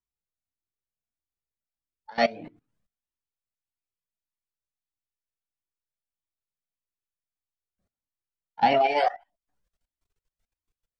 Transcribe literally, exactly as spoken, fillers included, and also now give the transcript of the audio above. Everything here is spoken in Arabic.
ايوه. ايوه هي